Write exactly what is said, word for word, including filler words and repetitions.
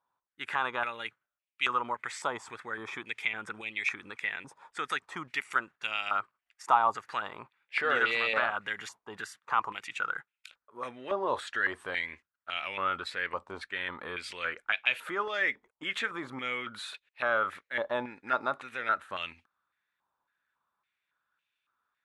you kind of got to, like, be a little more precise with where you're shooting the cans and when you're shooting the cans. So it's like two different uh, styles of playing. Sure, Neither yeah, of them are yeah. bad. They're just, they just complement each other. Well, one little stray thing uh, I wanted to say about this game is, like, I, I feel like each of these modes have, and not not that they're not fun,